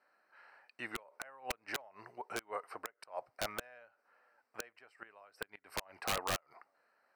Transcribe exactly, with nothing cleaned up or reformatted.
You've got Errol and John, who work for Bricktop, and they're, they've just realised they need to find Tyrone.